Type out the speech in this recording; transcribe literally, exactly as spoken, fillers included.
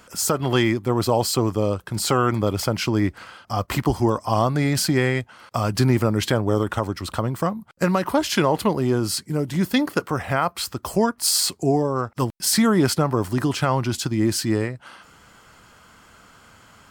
Suddenly, there was also the concern that essentially uh, people who are on the A C A uh, didn't even understand where their coverage was coming from. And my question ultimately is, you know, do you think that perhaps the courts or the serious number of legal challenges to the A C A